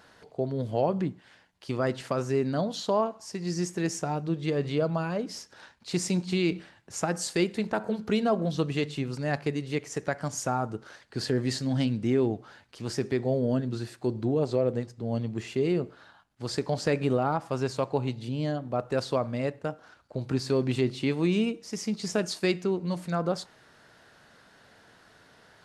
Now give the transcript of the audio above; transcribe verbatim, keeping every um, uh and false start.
como um hobby que vai te fazer não só se desestressar do dia a dia, mas te sentir satisfeito em estar tá cumprindo alguns objetivos, né? Aquele dia que você está cansado, que o serviço não rendeu, que você pegou um ônibus e ficou duas horas dentro do ônibus cheio, você consegue ir lá, fazer sua corridinha, bater a sua meta, cumprir seu objetivo e se sentir satisfeito no final das contas.